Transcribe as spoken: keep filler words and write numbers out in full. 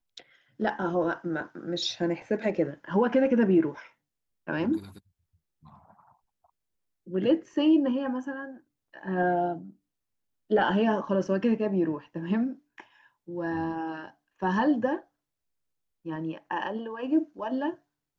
لا هو ما مش هنحسبها كده، هو كده كده بيروح. هو تمام. كده كده. وليتس سي ان هي مثلا آه لا هي خلاص هو كده كده بيروح. تمام. و مم. فهل ده يعني اقل واجب ولا